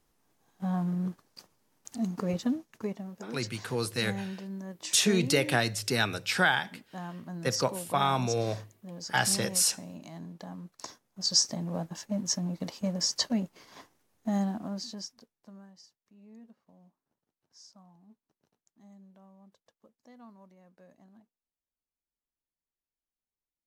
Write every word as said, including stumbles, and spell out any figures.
um, in Greaton, Greaton Village. Because they're the two decades down the track, um, they've the got far grounds, more assets. And um, I was just standing by the fence and you could hear this tui. And it was just the most beautiful song. And I wanted to put that on Audiobook, and I